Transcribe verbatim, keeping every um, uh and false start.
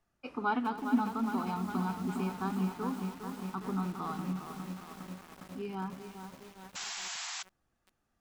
Eh, kemarin aku nonton kok yang Pengabdi Setan itu, aku nonton. Iya.